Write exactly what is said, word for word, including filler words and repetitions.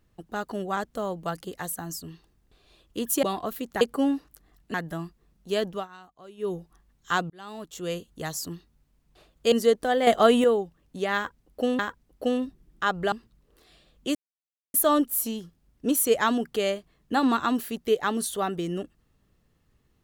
Kpakum watau buaki asansun itiye bon ofitakun nadan yedua oyo ablan chue yasun enzuetole oyo ya kun kun ablan isonti mise amuke nama amufite amusuan benu